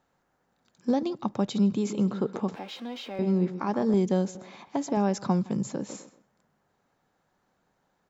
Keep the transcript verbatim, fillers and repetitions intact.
Learning opportunities include professional sharing with other leaders as well as conferences.